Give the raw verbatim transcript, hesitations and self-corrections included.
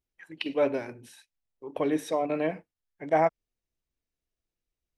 Fica aqui guardado. Eu coleciono, né, a garrafa